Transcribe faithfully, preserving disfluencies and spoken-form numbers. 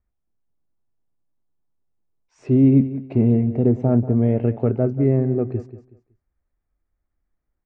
Sí, qué interesante. ¿Me recuerdas bien lo que